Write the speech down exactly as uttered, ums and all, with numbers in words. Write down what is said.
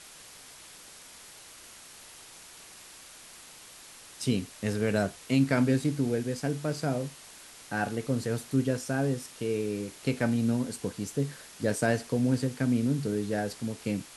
Sí, es verdad. En cambio, si tú vuelves al pasado a darle consejos, tú ya sabes qué, qué camino escogiste, ya sabes cómo es el camino, entonces ya es como que